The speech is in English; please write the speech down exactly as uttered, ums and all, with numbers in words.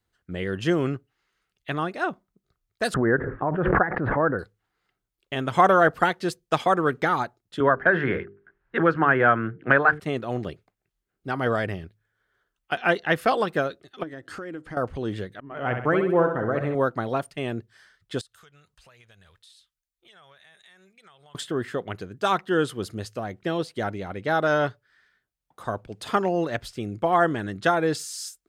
May or June. And I'm like, oh, that's weird. I'll just practice harder. And the harder I practiced, the harder it got to arpeggiate. It was my um my left hand only, not my right hand. I, I, I felt like a like a creative paraplegic. My, my brain worked, my right hand worked, my left hand just couldn't play the notes. You know, and, and you know, long story short, went to the doctors, was misdiagnosed, yada yada yada. Carpal tunnel, Epstein-Barr, meningitis,